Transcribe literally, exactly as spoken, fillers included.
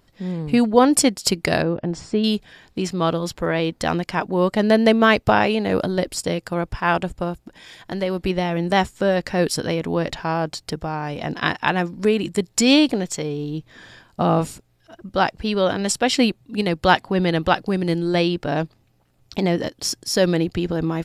mm. who wanted to go and see these models parade down the catwalk, and then they might buy, you know, a lipstick or a powder puff, and they would be there in their fur coats that they had worked hard to buy. And I, and I really, the dignity of black people, and especially, you know, black women and black women in labor, you know, that so many people in my